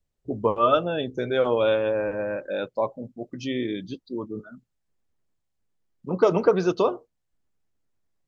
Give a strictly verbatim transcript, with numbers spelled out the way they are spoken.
cubana, entendeu? É, é, toca um pouco de, de tudo, né? Nunca, nunca visitou?